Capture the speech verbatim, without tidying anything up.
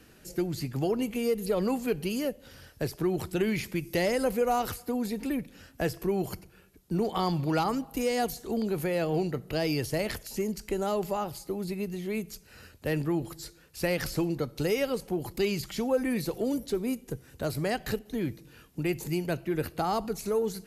achtzigtausend Wohnungen jedes Jahr, nur für die. Es braucht drei Spitäler für achtzigtausend Leute. Es braucht nur ambulante Ärzte, ungefähr hundertdreiundsechzig sind es genau auf achtzigtausend in der Schweiz. Dann braucht es sechshundert Lehrer, es braucht dreißig Schulhäuser und so weiter. Das merken die Leute. Und jetzt nimmt natürlich die Arbeitslosen